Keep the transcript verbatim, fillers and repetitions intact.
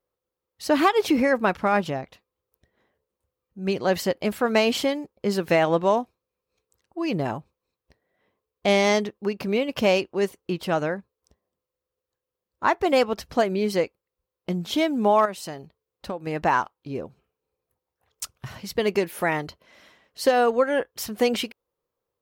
So how did you hear of my project? Meatloaf said, information is available. We know. And we communicate with each other. I've been able to play music, and Jim Morrison told me about you. He's been a good friend. So what are some things you